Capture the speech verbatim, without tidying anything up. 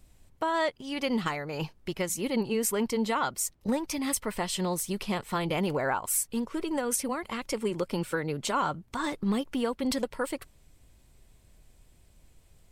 But you didn't hire me because you didn't use LinkedIn Jobs. LinkedIn has professionals you can't find anywhere else, including those who aren't actively looking for a new job, but might be open to the perfect...